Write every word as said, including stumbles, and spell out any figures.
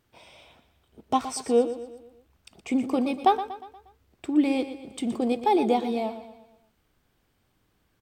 Parce que tu ne connais pas tous les, tu ne connais pas les derrière.